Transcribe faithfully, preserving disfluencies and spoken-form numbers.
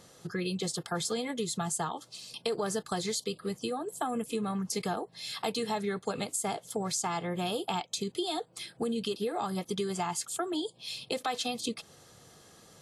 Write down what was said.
greeting just to personally introduce myself. It was a pleasure speaking with you on the phone a few moments ago. I do have your appointment set for Saturday at two p m When you get here, all you have to do is ask for me. If by chance you